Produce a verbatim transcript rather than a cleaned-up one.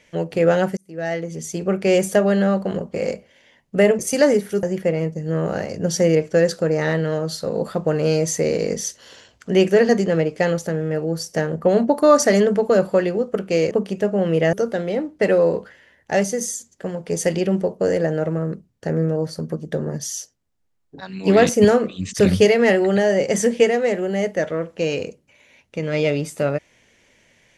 como que van a festivales y así, porque está bueno como que ver, sí las disfrutas diferentes, ¿no? Eh, No sé, directores coreanos o japoneses, directores latinoamericanos también me gustan, como un poco saliendo un poco de Hollywood, porque un poquito como mirando también, pero a veces como que salir un poco de la norma también me gusta un poquito más. Están Igual muy si no, mainstream. sugiéreme alguna de, sugiéreme alguna de terror que, que no haya visto, a ver.